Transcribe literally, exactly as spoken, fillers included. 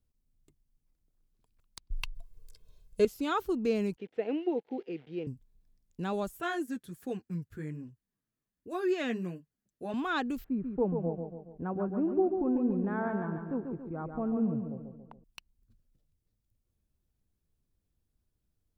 Esuafo beenu kita mbuukuu ebien, na wɔsan dze to fam mprenu. Wɔwie no, wɔmaa do fii fam hɔ, na wɔdze mbuukuu no nyinaa nantew esuapɔn no mu hɔ.